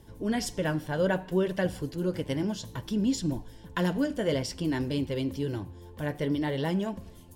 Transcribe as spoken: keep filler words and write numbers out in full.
una esperanzadora puerta al futuro que tenemos aquí mismo, a la vuelta de la esquina en veinte veintiuno, para terminar el año